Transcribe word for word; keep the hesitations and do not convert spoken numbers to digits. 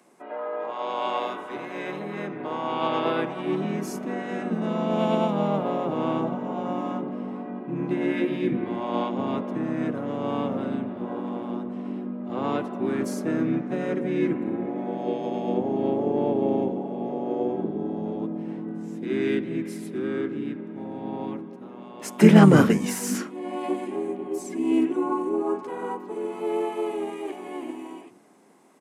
Ave Maria Stella, Dei Mater Alba, atque semper Virgo, Felix Soli porta. Stella Maris.